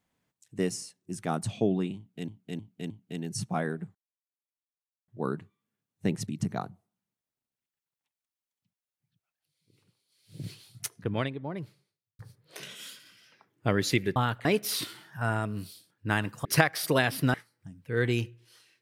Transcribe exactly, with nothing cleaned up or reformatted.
This is God's holy and, and, and, and inspired word. Thanks be to God. Good morning, good morning. I received a night, um, nine o'clock text last night, nine thirty.